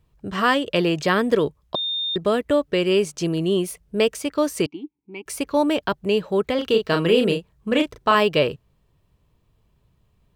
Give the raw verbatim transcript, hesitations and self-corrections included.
भाई एलेजांद्रो और Alberto Perez Jimenez Mexico city, Mexico में अपने होटल के कमरे में मृत पाए गए।